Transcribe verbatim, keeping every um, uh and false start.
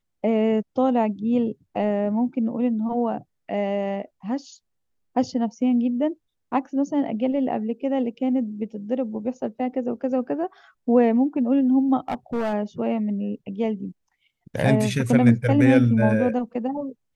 آه، طالع جيل آه، ممكن نقول ان هو آه، هش هش نفسيا جدا، عكس مثلا الاجيال اللي قبل كده اللي كانت بتتضرب وبيحصل فيها كذا وكذا وكذا، وممكن نقول ان هم اقوى شوية من الاجيال دي. يعني انت آه، شايفه فكنا ان بنتكلم التربيه يعني في الموضوع ال- ده وكده.